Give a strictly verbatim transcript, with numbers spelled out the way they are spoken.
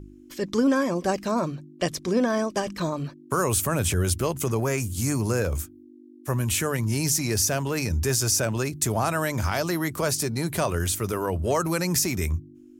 at Blue Nile dot com. That's Blue Nile dot com. Burrow's furniture is built for the way you live. From ensuring easy assembly and disassembly to honoring highly requested new colors for their award-winning seating,